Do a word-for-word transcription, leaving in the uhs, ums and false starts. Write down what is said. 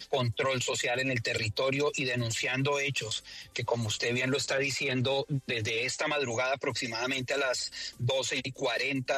control social en el territorio y denunciando hechos que, como usted bien lo está diciendo, desde esta madrugada aproximadamente a las doce y cuarenta